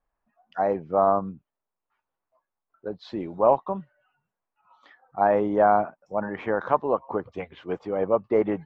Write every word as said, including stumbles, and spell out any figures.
I've, um, let's see, welcome. I uh, wanted to share a couple of quick things with you. I've updated